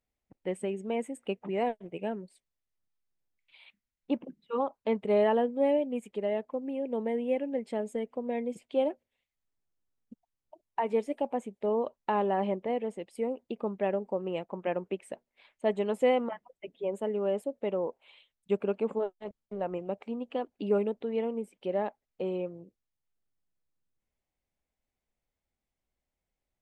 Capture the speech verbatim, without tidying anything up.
de seis meses que cuidar, digamos. Y pues yo entré a las nueve, ni siquiera había comido, no me dieron el chance de comer ni siquiera. Ayer se capacitó a la gente de recepción y compraron comida, compraron pizza. O sea, yo no sé de manos de quién salió eso, pero yo creo que fue en la misma clínica y hoy no tuvieron ni siquiera, em,